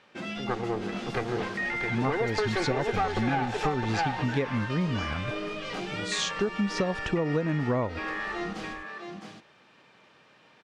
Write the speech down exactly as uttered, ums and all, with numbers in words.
Muffles himself as many furs as he can get in Greenland, will strip himself to a linen robe.